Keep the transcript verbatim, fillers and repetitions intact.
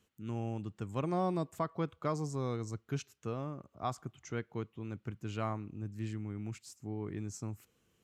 Но да те върна на това, което каза за, за къщата. Аз като човек, който не притежавам недвижимо имущество и не съм в